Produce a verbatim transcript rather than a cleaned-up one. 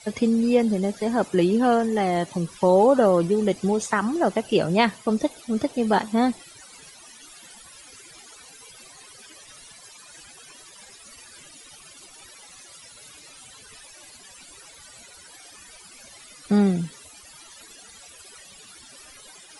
thiên nhiên thì nó sẽ hợp lý hơn là thành phố đồ du lịch mua sắm rồi các kiểu nha. Không thích không thích như vậy ha. Ừ.